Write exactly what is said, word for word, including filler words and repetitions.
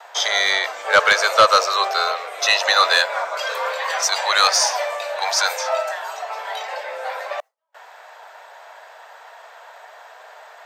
și reprezentat astăzi în cinci minute. Sunt curios cum sunt.